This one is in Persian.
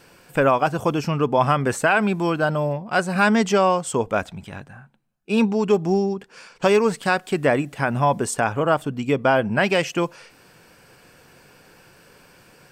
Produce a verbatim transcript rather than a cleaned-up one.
فراغت خودشون رو با هم به سر می بردن و از همه جا صحبت می کردن. این بود و بود تا یه روز کبک دری تنها به صحرا رفت و دیگه بر نگشت و